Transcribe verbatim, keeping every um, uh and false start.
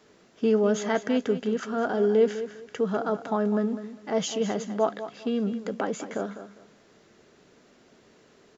he was happy to give her A lift to her appointment as she has bought him the bicycle